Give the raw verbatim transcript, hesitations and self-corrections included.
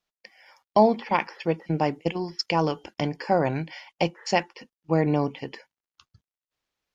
All tracks written by Biddles, Gallup and Curran, except where noted.